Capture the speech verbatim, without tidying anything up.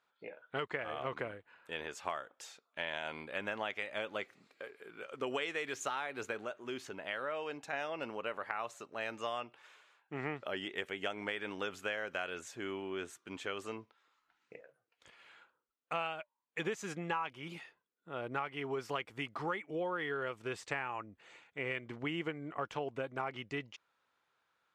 Yeah. Okay. Um, okay. In his heart, and and then like like the way they decide is they let loose an arrow in town, and whatever house it lands on, mm-hmm. uh, if a young maiden lives there, that is who has been chosen. Yeah. Uh, this is Nagi. Uh, Nagi was like the great warrior of this town, and we even are told that Nagi did